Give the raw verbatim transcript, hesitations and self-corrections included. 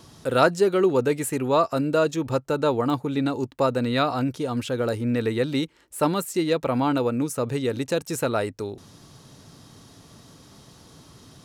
ರಾಜ್ಯಗಳು ಒದಗಿಸಿರುವ ಅಂದಾಜು ಭತ್ತದ ಒಣಹುಲ್ಲಿನ ಉತ್ಪಾದನೆಯ ಅಂಕಿ ಅಂಶಗಳ ಹಿನ್ನೆಲೆಯಲ್ಲಿ ಸಮಸ್ಯೆಯ ಪ್ರಮಾಣವನ್ನು ಸಭೆಯಲ್ಲಿ ಚರ್ಚಿಸಲಾಯಿತು.